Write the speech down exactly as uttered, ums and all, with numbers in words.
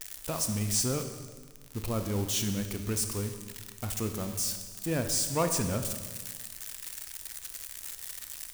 "That's me, sir," replied the old shoemaker briskly, after a glance. "Yes, right enough."